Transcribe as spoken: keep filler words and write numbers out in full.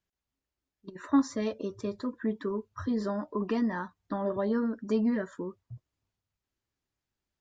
Les Français étaient au plus tôt présents au Ghana, dans le royaume d'Eguafo.